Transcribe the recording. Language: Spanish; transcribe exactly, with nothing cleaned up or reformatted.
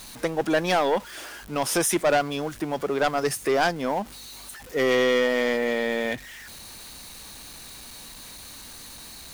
tengo planeado. No sé si para mi último programa de este año eh,